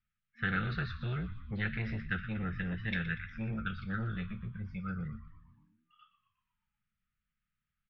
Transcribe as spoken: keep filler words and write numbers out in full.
Zaragoza Sport, ya que es esta firma cervecera la que sigue patrocinando el equipo principalmente.